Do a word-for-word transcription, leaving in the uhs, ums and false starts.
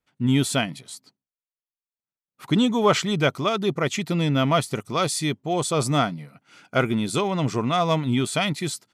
New Scientist. В книгу вошли доклады, прочитанные на мастер-классе по сознанию, организованном журналом New Scientist